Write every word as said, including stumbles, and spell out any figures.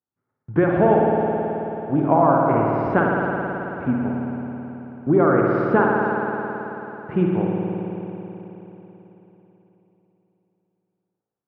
Behold, we are a sent people. We are a sent people.